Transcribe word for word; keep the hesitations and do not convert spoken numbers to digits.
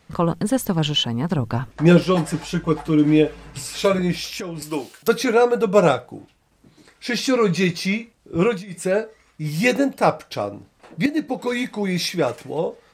ze Stowarzyszenia Droga. Miażdżący przykład, który mnie szalenie ściął z nóg. Docieramy do baraku. Sześcioro dzieci, rodzice, jeden tapczan. W jednym pokoiku jest światło,